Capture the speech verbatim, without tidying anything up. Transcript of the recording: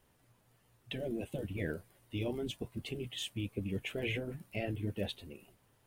During the third year, the omens will continue to speak of your treasure and your destiny.